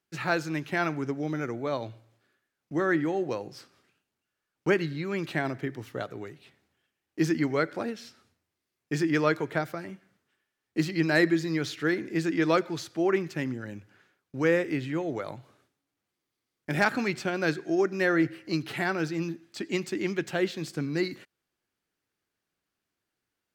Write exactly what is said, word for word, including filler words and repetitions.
has an encounter with a woman at a well. Where are your wells? Where do you encounter people throughout the week? Is it your workplace? Is it your local cafe? Is it your neighbours in your street? Is it your local sporting team you're in? Where is your well? And how can we turn those ordinary encounters into, into invitations to meet